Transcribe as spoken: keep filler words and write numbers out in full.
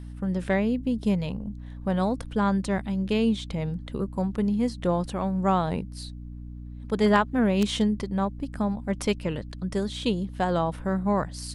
From the very beginning, when old Planter engaged him to accompany his daughter on rides. But his admiration did not become articulate until she fell off her horse,